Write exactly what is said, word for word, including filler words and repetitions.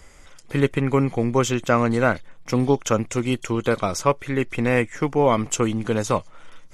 필리핀군 공보실장은 이날 중국 전투기 두 대가 서필리핀의 휴보 암초 인근에서